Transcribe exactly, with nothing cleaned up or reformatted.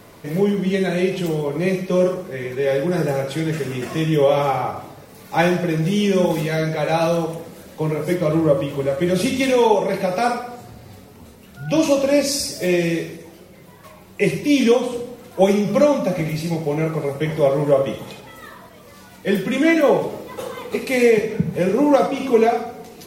Muy bien ha hecho Néstor eh, de algunas de las acciones que el Ministerio ha, ha emprendido y ha encarado con respecto al rubro apícola. Pero sí quiero rescatar dos o tres eh, estilos o improntas que quisimos poner con respecto al rubro apícola. El primero es que el rubro apícola